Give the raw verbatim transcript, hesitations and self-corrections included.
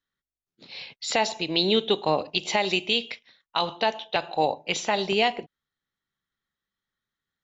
Zazpi minutuko hitzalditik hautatutako esaldiak dira.